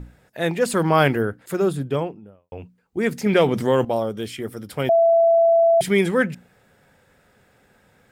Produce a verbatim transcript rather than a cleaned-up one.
And just a reminder, for those who don't know, we have teamed up with Rotoballer this year for the twenty, which means we're